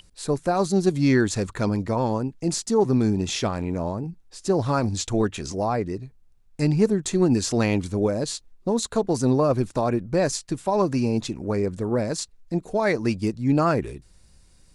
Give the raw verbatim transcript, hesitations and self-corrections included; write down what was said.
So thousands of years have come and gone, and still the moon is shining on, still Hymen's torch is lighted. And hitherto in this land of the West, most couples in love have thought it best to follow the ancient way of the rest and quietly get united.